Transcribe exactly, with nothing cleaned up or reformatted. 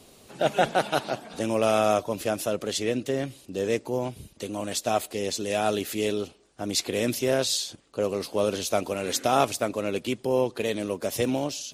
Tengo la confianza del presidente, de Deco, tengo un staff que es leal y fiel a mis creencias. Creo que los jugadores están con el staff, están con el equipo, creen en lo que hacemos